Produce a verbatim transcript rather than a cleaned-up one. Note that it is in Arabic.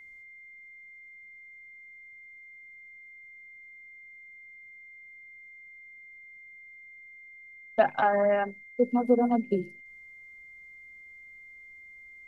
لا، آه، وجهة نظر انا كبير.